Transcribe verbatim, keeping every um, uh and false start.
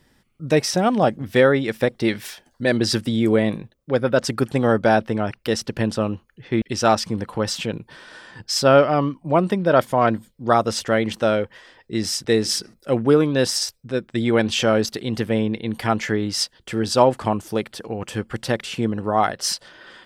They sound like very effective members of the U N. Whether that's a good thing or a bad thing, I guess depends on who is asking the question. So um, one thing that I find rather strange, though, is there's a willingness that the U N shows to intervene in countries to resolve conflict or to protect human rights.